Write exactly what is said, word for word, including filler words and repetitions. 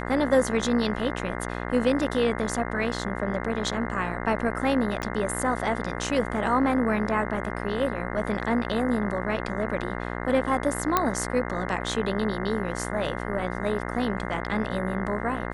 then of those Virginian patriots who vindicated their separation from the British Empire by proclaiming it to be a self-evident truth that all men were endowed by the Creator with an unalienable right to liberty, would have had the smallest scruple about shooting any Negro slave who had laid claim to that unalienable right.